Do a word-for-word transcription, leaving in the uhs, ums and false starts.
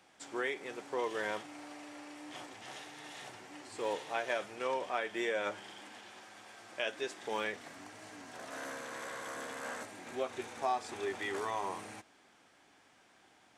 It's great in the program. So I have no idea at this point what could possibly be wrong.